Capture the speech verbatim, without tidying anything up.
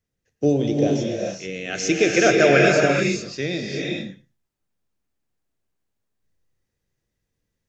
públicas. Eh, así que creo que está buenísimo. Sí.